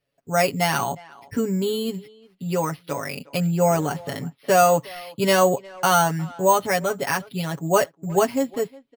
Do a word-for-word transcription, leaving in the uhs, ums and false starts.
right now who needs your story and your lesson. So, you know, um, Walter, I'd love to ask you, like, what, what has this